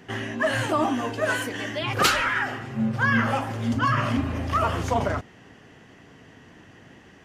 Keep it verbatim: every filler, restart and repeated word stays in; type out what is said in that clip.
Toma o que você merece! Solta ela!